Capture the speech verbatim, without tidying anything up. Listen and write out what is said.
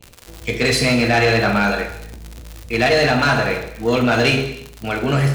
que crecen en el área de la madre. El área de la madre, World Madrid, como algunos